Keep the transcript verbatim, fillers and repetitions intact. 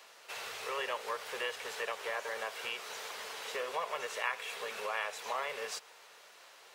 really don't work for this because they don't gather enough heat. So you want one that's actually glass. Mine is